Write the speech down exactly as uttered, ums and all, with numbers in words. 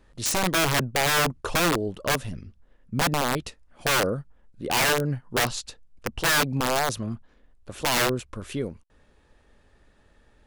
December had borrowed cold of him. Midnight, horror, the iron rust, the plague miasma, the flowers' perfume.